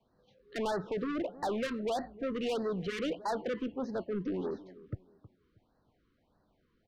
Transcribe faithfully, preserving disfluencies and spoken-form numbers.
En el futur, el lloc web podria allotjar-hi altre tipus de contingut.